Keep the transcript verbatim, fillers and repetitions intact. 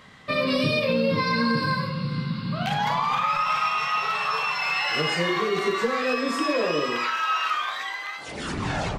Let's introduce Tatjana Lucille.